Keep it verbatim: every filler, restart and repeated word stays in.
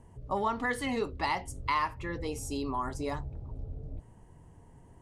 Oh, one person who bets after they see Marzia.